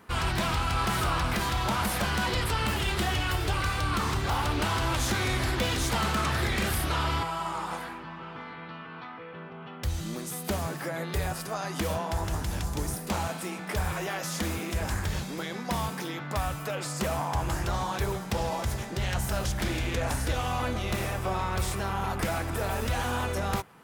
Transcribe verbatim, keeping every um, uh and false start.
Столько лет вдвоем, пусть потыкая шли, мы мокли под дождем, но любовь не сожгли. Все не важно, когда рядом